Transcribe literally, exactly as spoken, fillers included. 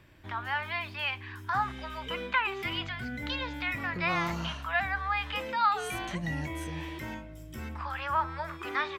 食べやすいし、あんこもべったりすぎずすっきりしてるのでいくらでもいけそう。好きなやつ。これは文句なし